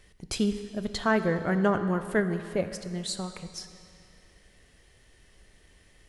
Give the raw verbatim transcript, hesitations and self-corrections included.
The teeth of a tiger are not more firmly fixed in their sockets.